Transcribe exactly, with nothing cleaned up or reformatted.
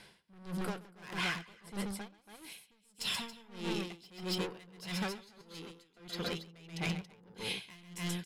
when you've got a habit that's in place, it's totally achievable and totally, totally maintainable. And